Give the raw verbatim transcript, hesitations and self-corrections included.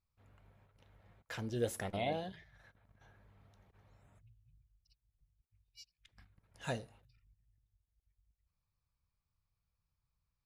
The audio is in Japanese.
感じですかね。はい。